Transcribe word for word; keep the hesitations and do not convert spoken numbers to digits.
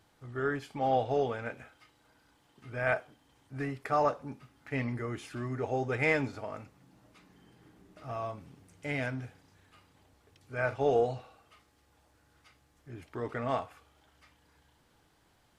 a very small hole in it that the collet pin goes through to hold the hands on. Um, and that hole is broken off.